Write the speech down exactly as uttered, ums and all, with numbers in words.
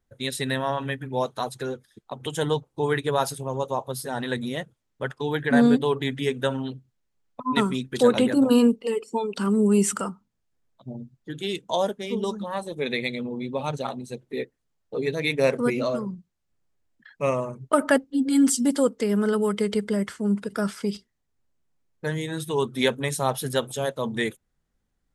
है सिनेमा में भी बहुत आजकल। अब तो चलो कोविड के बाद से थोड़ा बहुत वापस से आने लगी है, बट कोविड के टाइम पे हम्म। तो ओटीटी एकदम अपने हाँ, पीक पे चला गया ओटीटी था। मेन प्लेटफॉर्म था मूवीज का। हाँ, क्योंकि और कई तो लोग कहाँ से फिर देखेंगे मूवी, बाहर जा नहीं सकते, तो ये था कि घर पे ही। वही तो। और हाँ, और कन्वीनियंस भी तो होते हैं मतलब ओटीटी प्लेटफॉर्म पे काफी। कन्वीनियंस तो होती है, अपने हिसाब से जब चाहे तब देख।